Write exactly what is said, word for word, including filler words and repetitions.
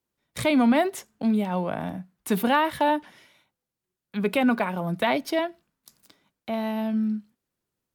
Geen moment om jou uh, te vragen. We kennen elkaar al een tijdje. Um,